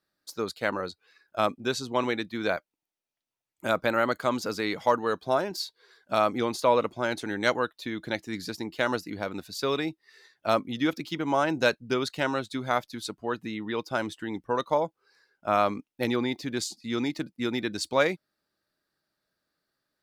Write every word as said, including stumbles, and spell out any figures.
those cameras. Um, this is one way to do that. Uh, Panorama comes as a hardware appliance. Um, you'll install that appliance on your network to connect to the existing cameras that you have in the facility. Um, you do have to keep in mind that those cameras do have to support the real-time streaming protocol, um, and you'll need to dis- you'll need to you'll need a display.